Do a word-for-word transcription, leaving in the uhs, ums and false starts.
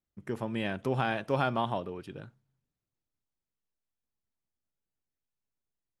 各方面都还都还蛮好的，我觉得。